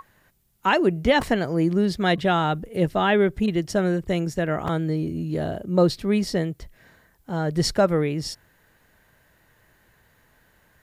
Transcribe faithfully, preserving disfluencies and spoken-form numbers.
I would definitely lose my job if I repeated some of the things that are on the uh, most recent uh, discoveries.